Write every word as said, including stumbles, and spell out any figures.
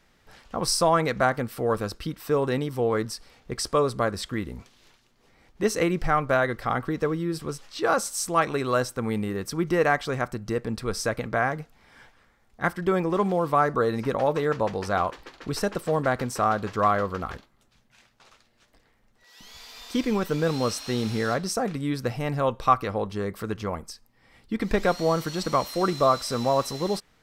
I was sawing it back and forth as Pete filled any voids exposed by the screeding. This eighty pound bag of concrete that we used was just slightly less than we needed, so we did actually have to dip into a second bag. After doing a little more vibrating to get all the air bubbles out, we set the form back inside to dry overnight. Keeping with the minimalist theme here, I decided to use the handheld pocket hole jig for the joints. You can pick up one for just about forty bucks, and while it's a little